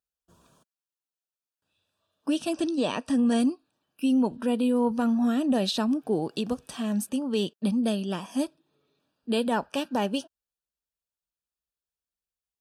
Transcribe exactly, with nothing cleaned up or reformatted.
Quý khán thính giả thân mến, chuyên mục Radio Văn hóa Đời Sống của Epoch Times tiếng Việt đến đây là hết. Để đọc các bài viết